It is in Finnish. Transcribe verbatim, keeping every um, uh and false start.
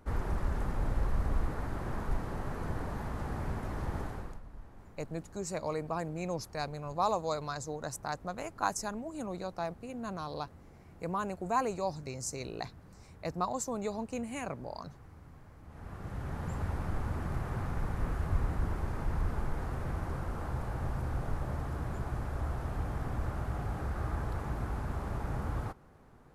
Että nyt kyse oli vain minusta ja minun valovoimaisuudesta. Että mä veikkaan, että se on muhinut jotain pinnan alla ja mä oon niin kuin välijohdin sille. Että mä osuin johonkin hermoon.